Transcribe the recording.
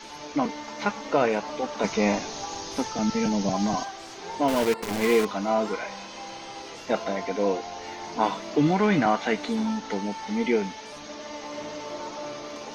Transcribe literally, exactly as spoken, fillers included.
まあ、サッカーやっとったけ、サッカー見るのが、まあ、まあまあ別に見れるかなぐらいやったんやけど、あ、おもろいな、最近と思って見るように